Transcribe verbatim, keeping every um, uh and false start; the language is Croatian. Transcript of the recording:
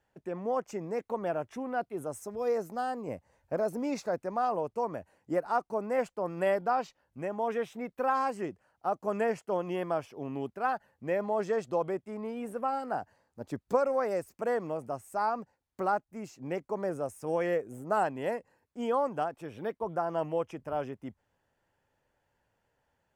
Te moći nekome računati za svoje znanje. Razmišljajte malo o tome, jer ako nešto ne daš, ne možeš ni tražiti. Ako nešto nemaš unutra, ne možeš dobiti ni izvana. Znači, prvo je spremnost da sam platiš nekome za svoje znanje i onda ćeš nekog dana moći tražiti